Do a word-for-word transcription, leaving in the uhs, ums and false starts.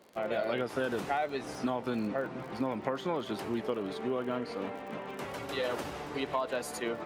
Uh, yeah, like I said, it's nothing, it's nothing personal. It's just we thought it was Gulag Gang, so. Yeah, we apologize too.